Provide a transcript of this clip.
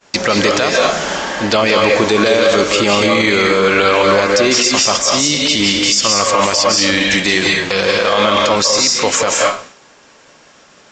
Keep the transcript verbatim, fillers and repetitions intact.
diplôme d'État. Dedans, il y a beaucoup d'élèves qui ont eu euh, leur E A T, qui sont partis, qui, qui sont dans la formation du, du D E. Euh, en même temps aussi, pour faire